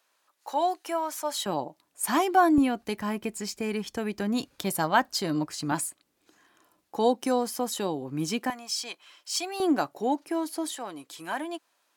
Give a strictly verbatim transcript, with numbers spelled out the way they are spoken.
公共訴訟、裁判によって解決している人々に今朝は注目します。公共訴訟を身近にし、市民が公共訴訟に気軽に